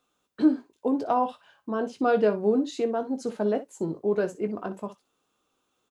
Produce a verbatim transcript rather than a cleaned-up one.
Und auch manchmal der Wunsch, jemanden zu verletzen oder es eben einfach